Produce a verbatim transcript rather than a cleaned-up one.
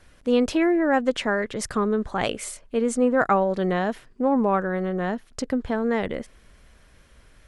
The interior of the church is commonplace. It is neither old enough nor modern enough to compel notice.